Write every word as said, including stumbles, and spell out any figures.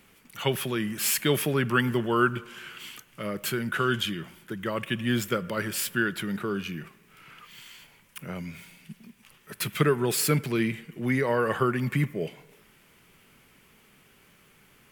hopefully skillfully bring the word uh, to encourage you, that God could use that by his Spirit to encourage you. Um, to put it real simply, we are a hurting people.